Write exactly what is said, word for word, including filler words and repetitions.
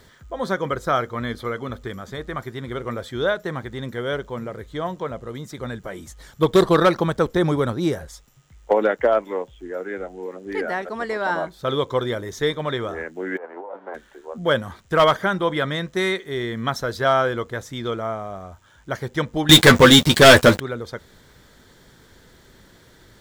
Vamos a conversar con él sobre algunos temas, ¿eh? temas que tienen que ver con la ciudad, temas que tienen que ver con la región, con la provincia y con el país. Doctor Corral, ¿cómo está usted? Muy buenos días. Hola Carlos y Gabriela, muy buenos días. ¿Qué tal? ¿Cómo le va? Saludos cordiales, ¿eh? ¿Cómo le va? Bien, muy bien, igualmente. igualmente. Bueno, trabajando obviamente, eh, más allá de lo que ha sido la, la gestión pública en política, a esta altura los